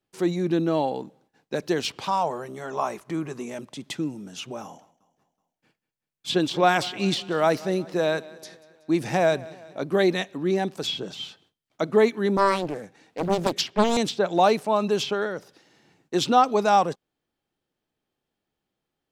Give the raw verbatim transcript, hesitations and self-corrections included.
for you to know that there's power in your life due to the empty tomb as well. Since last Easter, I think that we've had a great re-emphasis, a great reminder, and we've experienced that life on this earth is not without a